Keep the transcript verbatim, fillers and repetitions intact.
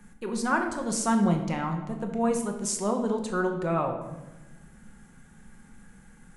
It was not until the sun went down that the boys let the slow little turtle go.